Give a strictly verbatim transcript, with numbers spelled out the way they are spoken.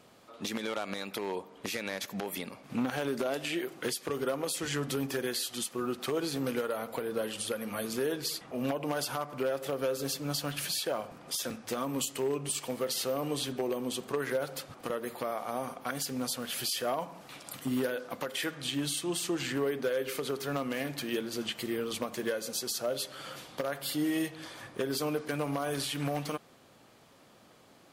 de melhoramento genético bovino? Na realidade, esse programa surgiu do interesse dos produtores em melhorar a qualidade dos animais deles. O modo mais rápido é através da inseminação artificial. Sentamos todos, conversamos e bolamos o projeto para adequar a, a inseminação artificial. E a, a partir disso surgiu a ideia de fazer o treinamento e eles adquiriram os materiais necessários para que eles não dependam mais de monta